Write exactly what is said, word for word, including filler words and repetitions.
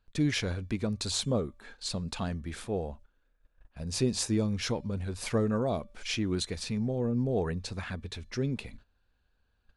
Dusha had begun to smoke some time before, and since the young shopman had thrown her up, she was getting more and more into the habit of drinking.